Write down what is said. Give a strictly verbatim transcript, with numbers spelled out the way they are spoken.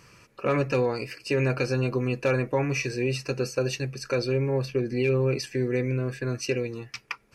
Кроме того, эффективное оказание гуманитарной помощи зависит от достаточно предсказуемого, справедливого и своевременного финансирования.